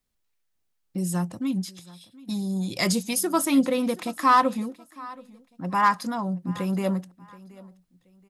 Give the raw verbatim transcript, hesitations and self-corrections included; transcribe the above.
Exatamente. E é difícil você empreender porque é caro, viu? Não é barato, não. Empreender é muito.